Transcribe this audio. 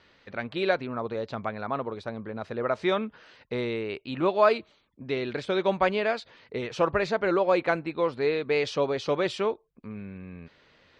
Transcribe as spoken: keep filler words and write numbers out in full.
tranquila, tiene una botella de champán en la mano porque están en plena celebración, eh, y luego hay del resto de compañeras, eh, sorpresa, pero luego hay cánticos de beso, beso, beso, mmm,